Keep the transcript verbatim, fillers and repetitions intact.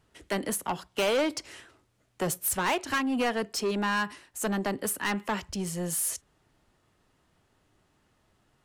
dann ist auch Geld das zweitrangigere Thema, sondern dann ist einfach dieses